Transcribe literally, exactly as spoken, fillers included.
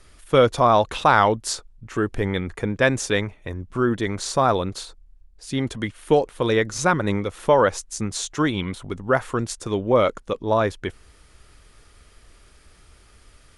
Fertile clouds, drooping and condensing in brooding silence, seem to be thoughtfully examining the forests and streams with reference to the work that lies before.